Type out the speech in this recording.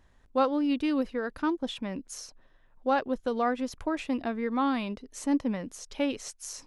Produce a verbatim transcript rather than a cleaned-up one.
What will you do with your accomplishments? What with the largest portion of your mind, sentiments, tastes?